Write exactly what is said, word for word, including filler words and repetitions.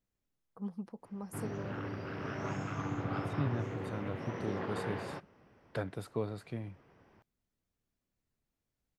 como un poco más segura. Sí, no, pensando al futuro, pues es tantas cosas que